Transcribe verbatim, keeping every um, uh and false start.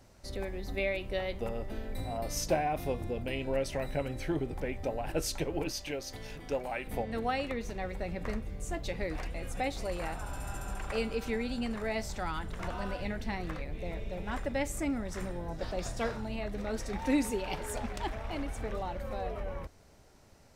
Steward was very good. The uh, staff of the main restaurant coming through with the baked Alaska was just delightful. The waiters and everything have been such a hoot, especially uh, and if you're eating in the restaurant when they entertain you. They're, they're not the best singers in the world, but they certainly have the most enthusiasm, and it's been a lot of fun.